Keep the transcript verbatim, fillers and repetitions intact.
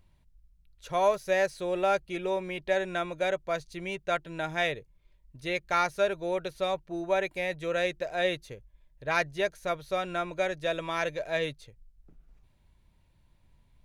छओ सए सोलह किलोमीटर नमगर पश्चिमी तट नहरि, जे कासरगोडसँ पूवरकेँ जोड़ैत अछि, राज्यक सबसँ नमगर जलमार्ग अछि।